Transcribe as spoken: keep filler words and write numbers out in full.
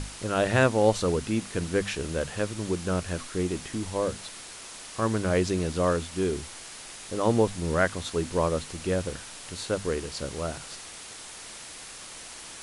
And I have also a deep conviction that heaven would not have created two hearts, harmonizing as ours do, and almost miraculously brought us together to separate us at last.